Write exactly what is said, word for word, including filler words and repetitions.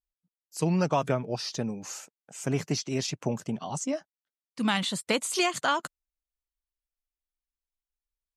Die Sonne geht ja im Osten auf. Vielleicht ist der erste Punkt in Asien? Du meinst das Tätzli echt an?